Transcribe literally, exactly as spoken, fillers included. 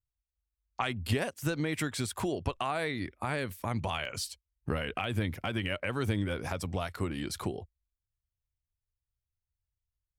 I get that Matrix is cool, but I I have I'm biased, right? I think I think everything that has a black hoodie is cool.